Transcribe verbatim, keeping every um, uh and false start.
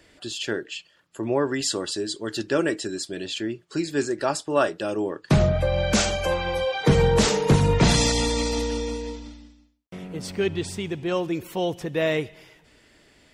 Baptist Church. For more resources or to donate to this ministry, please visit gospelite dot org. It's good to see the building full today.